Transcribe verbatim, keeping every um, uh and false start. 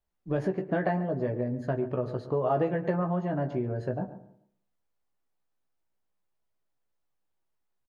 वैसे कितना टाइम लग जाएगा इन सारी प्रोसेस को? आधे घंटे में हो जाना चाहिए वैसे ना।